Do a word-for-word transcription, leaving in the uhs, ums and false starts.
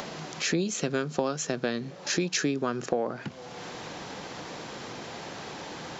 three seven four seven three three one four.